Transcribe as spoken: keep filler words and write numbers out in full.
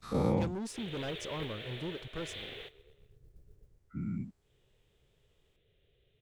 Oh. He loosened the knight's armor and gave it to Percival. Mm.